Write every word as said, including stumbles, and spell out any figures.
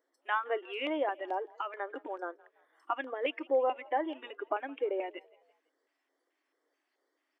நாங்கள் ஏழையாதலால் அவன் அங்கு போனான். அவன் மலைக்கு போகாவிட்டால் எங்களுக்கு பணம் கிடையாது.